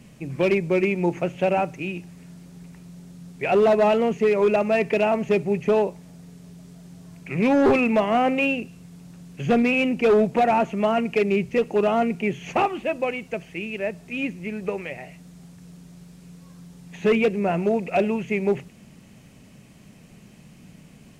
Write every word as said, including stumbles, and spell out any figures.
बड़ी बड़ी मुफस्सरा थी। अल्लाह वालों से, उलमाए किराम से पूछो, रूहुल मानी जमीन के ऊपर आसमान के नीचे कुरान की सबसे बड़ी तफसीर है, तीस जिल्दों में है। सैयद महमूद अलूसी मुफ्ती